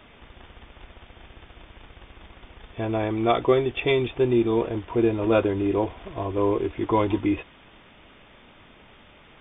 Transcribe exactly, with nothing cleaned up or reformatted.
And I am not going to change the needle and put in a leather needle, although if you're going to be